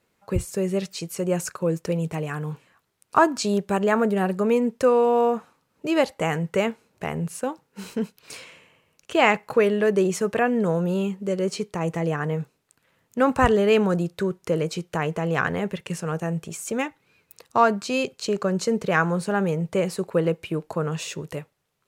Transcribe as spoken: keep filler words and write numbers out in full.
questo esercizio di ascolto in italiano. Oggi parliamo di un argomento divertente, penso, che è quello dei soprannomi delle città italiane. Non parleremo di tutte le città italiane perché sono tantissime. Oggi ci concentriamo solamente su quelle più conosciute.